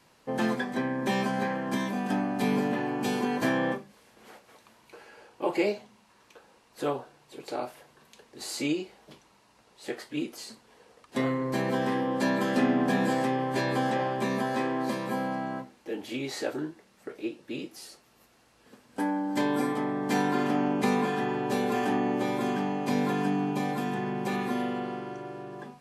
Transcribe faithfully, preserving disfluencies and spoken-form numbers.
Okay, so it starts off the C, six beats. Then G seven for eight beats.